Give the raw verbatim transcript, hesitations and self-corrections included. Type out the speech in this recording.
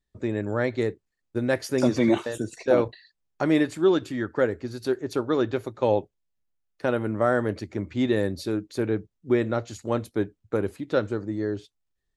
something and rank it, the next thing something is, is so. I mean, it's really to your credit because it's a it's a really difficult kind of environment to compete in. So so to win not just once but but a few times over the years,